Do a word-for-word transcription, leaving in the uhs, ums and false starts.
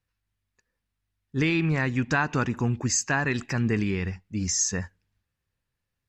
Lei mi ha aiutato a riconquistare il candeliere, disse.